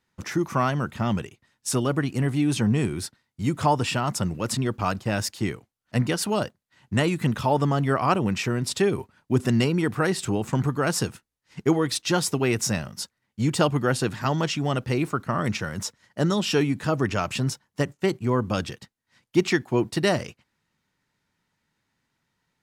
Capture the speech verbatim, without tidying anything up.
True crime or comedy, celebrity interviews or news, you call the shots on what's in your podcast queue. And guess what? Now you can call them on your auto insurance too, with the Name Your Price tool from Progressive. It works just the way it sounds. You tell Progressive how much you want to pay for car insurance, and they'll show you coverage options that fit your budget. Get your quote today